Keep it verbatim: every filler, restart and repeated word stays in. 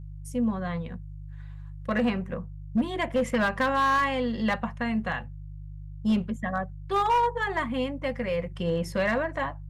muchísimo daño. Por ejemplo, mira que se va a acabar el- la pasta dental. Y empezaba toda la gente a creer que eso era verdad